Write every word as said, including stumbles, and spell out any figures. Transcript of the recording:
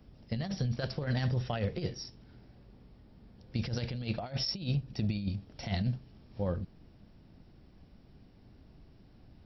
In essence, that's what an amplifier is. Because I can make R C to be ten, or